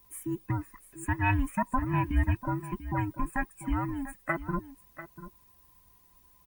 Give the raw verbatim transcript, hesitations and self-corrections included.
requisitos se realiza por medio de consecuentes acciones.